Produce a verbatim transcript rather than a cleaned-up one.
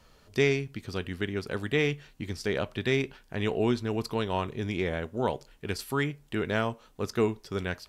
day, because I do videos every day. You can stay up to date and you'll always know what's going on in the A I world. It is free. Do it now. Let's go to the next